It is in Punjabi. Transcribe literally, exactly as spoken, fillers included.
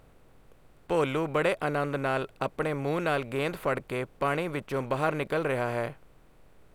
ਭੋਲੂ ਬੜੇ ਅਨੰਦ ਨਾਲ ਆਪਣੇ ਮੂੰਹ ਨਾਲ ਗੇਂਦ ਫੜ ਕੇ ਪਾਣੀ ਵਿੱਚੋਂ ਬਾਹਰ ਨਿਕਲ ਰਿਹਾ ਹੈ।